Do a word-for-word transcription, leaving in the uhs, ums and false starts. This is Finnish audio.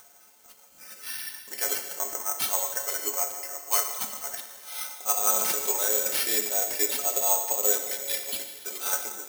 Mikä sitten on tämä kauan kävely hyvä, mikä vaikuttaa? Ää, se tulee siitä, että siinä saadaan paremmin niin kuin sitten nähdä